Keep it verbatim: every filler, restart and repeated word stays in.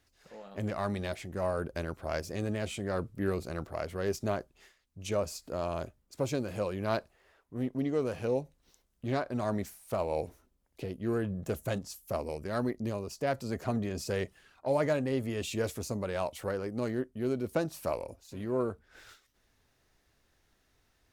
oh, wow. and the Army National Guard enterprise and the National Guard Bureau's enterprise, right? It's not just, uh, especially on the Hill, you're not, when you, when you go to the Hill, you're not an Army fellow, okay? You're a defense fellow. The Army, you know, the staff doesn't come to you and say, oh, I got a Navy issue, that's for somebody else, right? Like, no, you're you're the defense fellow. So you're